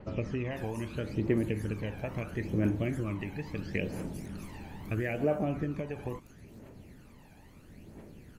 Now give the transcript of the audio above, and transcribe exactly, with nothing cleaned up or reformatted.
बसी है भुवनेश्वर सिटी में टेम्परेचर था thirty seven point one degree Celsius. अभी अगला पाँच दिन का जो